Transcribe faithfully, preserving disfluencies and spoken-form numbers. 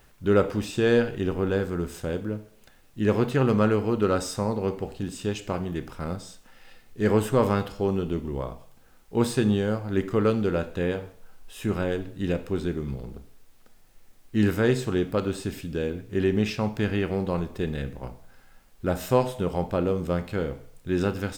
De la poussière, il relève le faible. Il retire le malheureux de la cendre pour qu'il siège parmi les princes et reçoive un trône de gloire. Ô Seigneur, les colonnes de la terre, sur elles, il a posé le monde. Il veille sur les pas de ses fidèles, et les méchants périront dans les ténèbres. La force ne rend pas l'homme vainqueur, les adversaires